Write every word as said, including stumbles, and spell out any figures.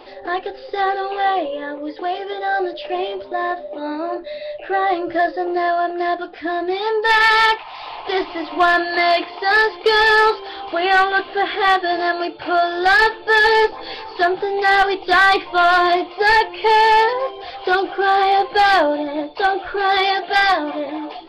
I got sent away, I was waving on the train platform, crying cause I know I'm never coming back. This is what makes us girls. We all look for heaven and we pull up first. Something that we die for, it's a curse. Don't cry about it, don't cry about it.